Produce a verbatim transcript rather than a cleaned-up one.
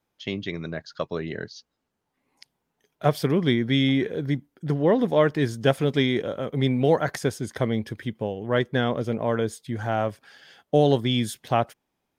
changing in the next couple of years. Absolutely. The the the world of art is definitely, uh, I mean, more access is coming to people. Right now, as an artist, you have all of these platforms